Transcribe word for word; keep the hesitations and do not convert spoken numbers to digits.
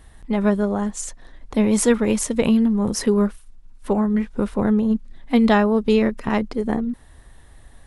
Nevertheless, there is a race of animals who were formed before me, and I will be your guide to them.